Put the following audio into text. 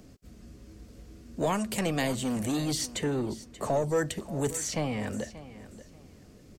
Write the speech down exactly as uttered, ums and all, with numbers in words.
One can imagine these two covered with sand.